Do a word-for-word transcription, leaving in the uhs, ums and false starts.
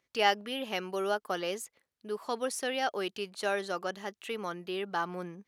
Tyagbir Hem Barua college দুশ বছৰীয়া ঐতিহ্যৰ জগদ্ধাত্ৰী মন্দিৰ বামুণ